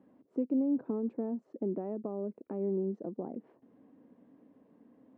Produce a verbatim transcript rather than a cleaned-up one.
sickening contrasts and diabolic ironies of life.